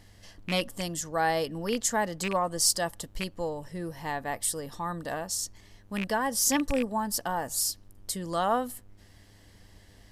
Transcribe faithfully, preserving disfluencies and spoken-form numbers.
make things right, and we try to do all this stuff to people who have actually harmed us, when God simply wants us to love